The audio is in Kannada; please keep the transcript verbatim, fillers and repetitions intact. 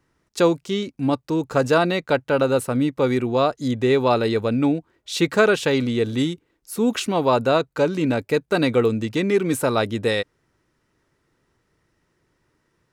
ಚೌಕಿ ಮತ್ತು ಖಜಾನೆ ಕಟ್ಟಡದ ಸಮೀಪವಿರುವ ಈ ದೇವಾಲಯವನ್ನು ಶಿಖರ ಶೈಲಿಯಲ್ಲಿ, ಸೂಕ್ಷ್ಮವಾದ ಕಲ್ಲಿನ ಕೆತ್ತನೆಗಳೊಂದಿಗೆ ನಿರ್ಮಿಸಲಾಗಿದೆ.